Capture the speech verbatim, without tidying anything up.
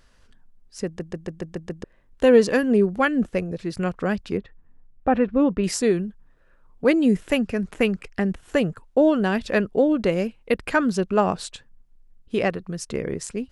said the d-d-d-d-d. There is only one thing that is not right yet, but it will be soon. When you think and think and think all night and all day, it comes at last, he added mysteriously.